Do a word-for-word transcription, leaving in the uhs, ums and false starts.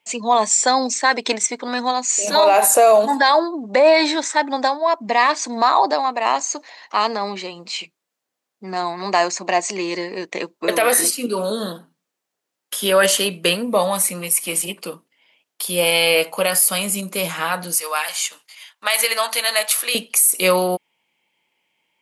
essa enrolação, sabe? Que eles ficam numa enrolação. Enrolação. Não dá um beijo, sabe? Não dá um abraço, mal dá um abraço. Ah, não, gente. Não, não dá. Eu sou brasileira. Eu, eu, eu, eu tava assistindo um que eu achei bem bom, assim, nesse quesito, que é Corações Enterrados, eu acho. Mas ele não tem na Netflix. Eu